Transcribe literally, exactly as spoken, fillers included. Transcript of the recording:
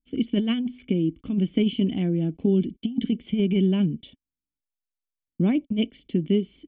is the landscape conversation area called Diedrichshäge Land. Right next to this